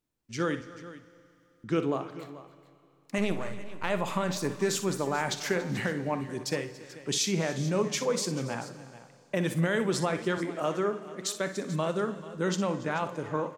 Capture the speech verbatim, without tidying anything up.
Jury, good luck. Anyway, I have a hunch that this was the last trip Mary wanted to take, but she had no choice in the matter. And if Mary was like every other expectant mother, there's no doubt that her